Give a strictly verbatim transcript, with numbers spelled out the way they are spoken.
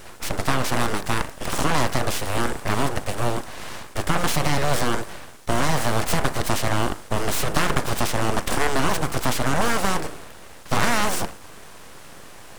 השביתה הראשונה מתה לכל היותר בשריון, לרוב בפיגור, וכל מה שדי לוזון פועל ורוצה בקבוצה שלו, הוא מסודר בקבוצה שלו, מתכנן מראש בקבוצה שלו, לא עבד. ואז